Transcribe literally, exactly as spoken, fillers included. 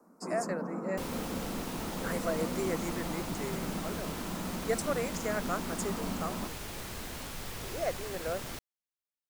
Ja. Tæller det, ja. Nej, for det er alligevel lidt... Øh, hold da. Jeg tror, det eneste, jeg har grædt mig til, det er en gravmand. Det er alligevel også.